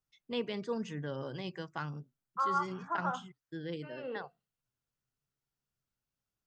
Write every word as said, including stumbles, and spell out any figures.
那边种植的那个防，就是防哦，治之类的那种。